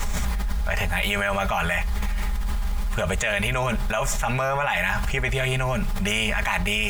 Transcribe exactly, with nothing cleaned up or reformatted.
ไปถึงหาอีเมลมาก่อนเลยเผื่อไปเจอที่นู่นแล้วซัมเมอร์เมื่อไหร่นะพี่ไปเที่ยวที่นู่นดีอากาศดี